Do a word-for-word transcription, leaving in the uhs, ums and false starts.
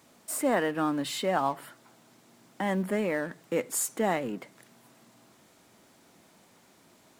set it on the shelf, and there it stayed.